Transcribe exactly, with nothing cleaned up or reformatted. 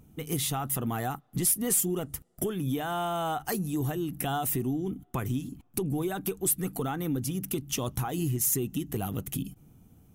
ने इरशाद फरमाया, जिसने सूरत कुल या अय्युहल काफिरून पढ़ी तो गोया कि उसने कुरान मजीद के चौथाई हिस्से की तिलावत की।